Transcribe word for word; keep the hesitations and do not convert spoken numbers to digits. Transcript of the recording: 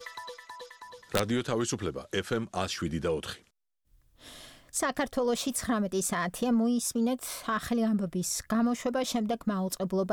რადიო თავისუფლება ეფ ემ one oh seven და four. საქართველოში ცხრამეტი საათია, მოისმინეთ ახალი ამბების გამოშვება, შემდეგ მაუწყებლობა